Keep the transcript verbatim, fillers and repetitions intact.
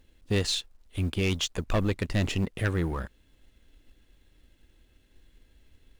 This engaged the public attention everywhere.